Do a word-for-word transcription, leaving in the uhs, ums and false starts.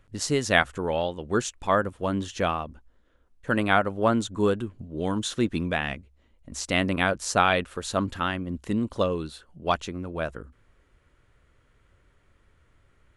This is, after all, the worst part of one's job, turning out of one's good, warm sleeping bag and standing outside for some time in thin clothes, watching the weather.